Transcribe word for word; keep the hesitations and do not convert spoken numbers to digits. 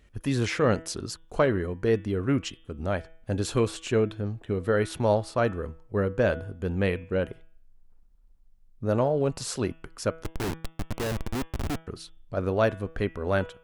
With these assurances, Kwairyō bade the Aruji good night, and his host showed him to a very small side room where a bed had been made ready. Then all went to sleep except the priest, by the light of a paper lantern.